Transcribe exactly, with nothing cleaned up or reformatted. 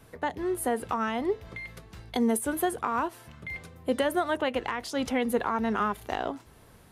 button says on, and this one says off. It doesn't look like it actually turns it on and off though.